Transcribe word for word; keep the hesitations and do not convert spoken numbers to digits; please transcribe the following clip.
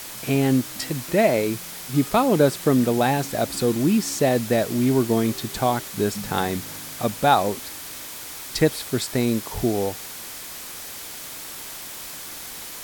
And today, if you followed us from the last episode, we said that we were going to talk this time about tips for staying cool